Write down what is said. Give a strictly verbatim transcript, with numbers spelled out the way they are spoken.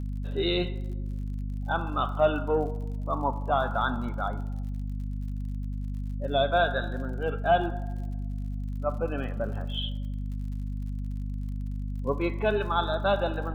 فيه، أما قلبه فمبتعد عني بعيد. العبادة اللي من غير قلب ربنا ما يقبلهاش. وبيتكلم على العبادة اللي من